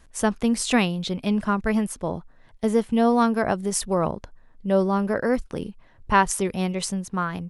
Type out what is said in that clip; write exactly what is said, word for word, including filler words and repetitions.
something strange and incomprehensible, as if no longer of this world, no longer earthly, passed through Anderson's mind.